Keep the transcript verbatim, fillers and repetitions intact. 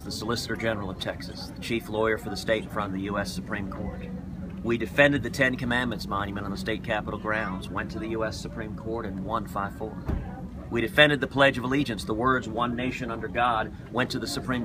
The Solicitor General of Texas, the chief lawyer for the state in front of the U S Supreme Court. We defended the Ten Commandments monument on the state capitol grounds, went to the U S Supreme Court and won five four. We defended the Pledge of Allegiance, the words "One Nation Under God," went to the Supreme